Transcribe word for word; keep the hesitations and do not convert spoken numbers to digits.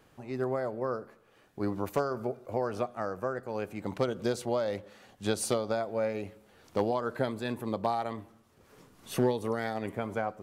Either way will work. We would prefer horizontal or vertical if you can put it this way, just so that way the water comes in from the bottom, swirls around and comes out the